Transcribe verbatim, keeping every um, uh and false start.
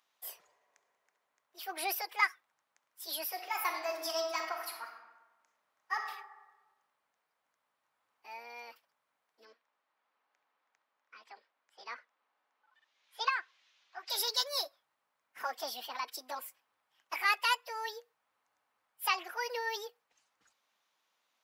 Il faut que je saute là. Si je saute là, ça me donne direct la porte, je crois. Hop. Euh... Non. Attends, c'est là. C'est là. Ok, j'ai gagné. Ok, je vais faire la petite danse. Ratatouille. Sale grenouille.